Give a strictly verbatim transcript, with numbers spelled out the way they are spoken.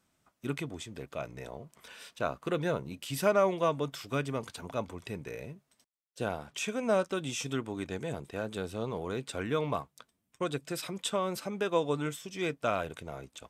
이렇게 보시면 될 것 같네요. 자, 그러면 이 기사 나온 거 한번 두 가지만 잠깐 볼 텐데, 자, 최근 나왔던 이슈들 보게 되면 대한전선 올해 전력망 프로젝트 삼천삼백억 원을 수주했다 이렇게 나와 있죠.